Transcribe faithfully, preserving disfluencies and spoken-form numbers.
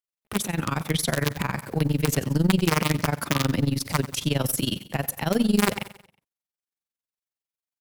percent off your starter pack when you visit lumi deodorant dot com and use code T L C. That's L U